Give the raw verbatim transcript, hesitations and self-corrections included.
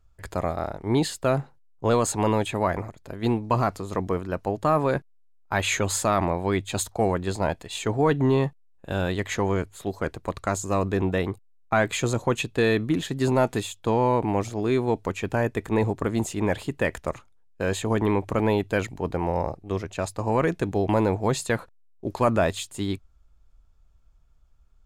директора міста Лева Семеновича Вайнгорта. Він багато зробив для Полтави, а що саме ви частково дізнаєтесь сьогодні, якщо ви слухаєте подкаст за один день. А якщо захочете більше дізнатись, то, можливо, почитайте книгу «Провінційний архітектор». Сьогодні ми про неї теж будемо дуже часто говорити, бо у мене в гостях укладач цієї